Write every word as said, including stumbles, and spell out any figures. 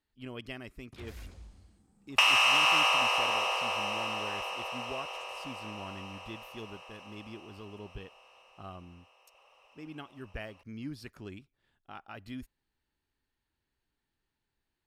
you know, again, I think if if, if one thing to be said about season one, where if, if you watched season one and you did feel that, that maybe it was a little bit, um, maybe not your bag musically, uh, I do